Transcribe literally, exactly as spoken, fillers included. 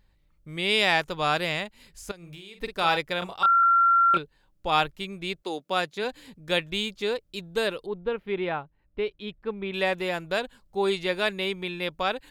में ऐतबारें संगीत कार्यक्रम आह्‌ले पार्किंग दी तोपा च गड्डी च इद्धर-उद्धर फिरेआ ते इक मीलै दे अंदर कोई जगह नेईं मिलने पर